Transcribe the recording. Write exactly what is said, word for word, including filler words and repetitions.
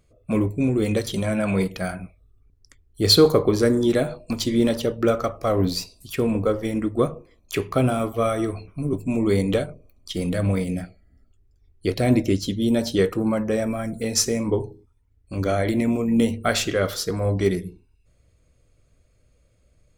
mu lukumi lwenda kinaana mu etaano. Yasooka kuzannyira mu kibiina kya Black Pearls eky'omugava Endugwa kyokka n'avaayo mu lukumi lwenda kyenda mu ena. Yatandika ekibiina kye yatuuma Diamond Ensemble ng'ali ne munne Ashraf Ssemwogerere.